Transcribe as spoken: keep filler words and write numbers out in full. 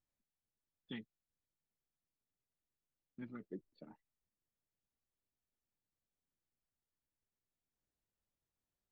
Sí, el repechaje.